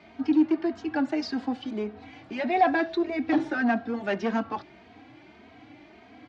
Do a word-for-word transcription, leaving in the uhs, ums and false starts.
Quand il était petit, comme ça, il se faufilait. Et il y avait là-bas toutes les personnes un peu, on va dire, importantes.